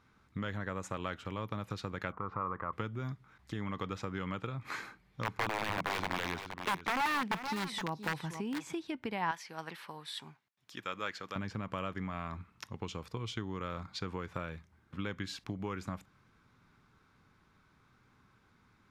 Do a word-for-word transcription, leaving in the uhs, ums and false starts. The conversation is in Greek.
με έχανα κατά στα likes, αλλά όταν έφτασα δεκατέσσερα δεκαπέντε και ήμουν κοντά στα δύο μέτρα. Οπότε ήταν δική σου απόφαση ή σε είχε επηρεάσει ο αδελφός σου? Κοίτα, εντάξει, όταν έχεις ένα παράδειγμα όπως αυτό, σίγουρα σε βοηθάει. Βλέπεις που μπορείς να φτάσεις.